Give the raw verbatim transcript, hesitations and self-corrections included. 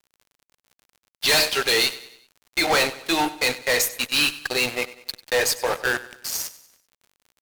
Yesterday, he went to an S T D clinic to test for herpes.